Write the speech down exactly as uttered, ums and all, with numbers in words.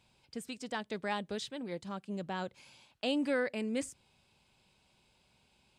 To speak to Doctor Brad Bushman, we are talking about anger and mis-